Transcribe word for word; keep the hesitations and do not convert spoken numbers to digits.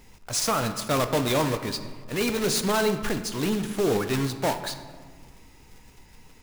A silence fell upon the onlookers, and even the smiling prince leaned forward in his box.